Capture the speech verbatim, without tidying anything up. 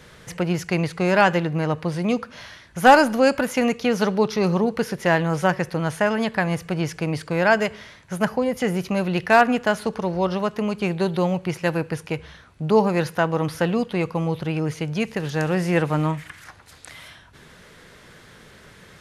З Подільської міської ради Людмила Пузенюк. Зараз двоє працівників з робочої групи соціального захисту населення Кам'янець-Подільської міської ради знаходяться з дітьми в лікарні та супроводжуватимуть їх додому після виписки. Договір з табором «Салют», у якому отруїлися діти, вже розірвано.